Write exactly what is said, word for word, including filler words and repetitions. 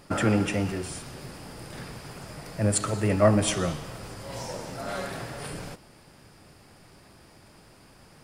tuning changes. And it's called The Enormous Room.